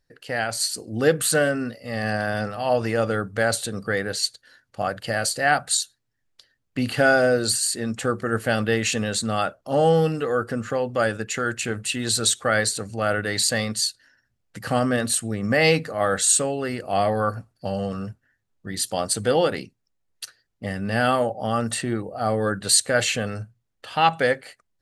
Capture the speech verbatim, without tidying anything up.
podcasts, Libsyn, and all the other best and greatest podcast apps. Because Interpreter Foundation is not owned or controlled by the Church of Jesus Christ of Latter-day Saints, the comments we make are solely our own responsibility. And now on to our discussion topic.